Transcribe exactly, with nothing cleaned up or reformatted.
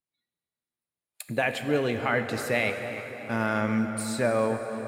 That's really hard to say. Um, so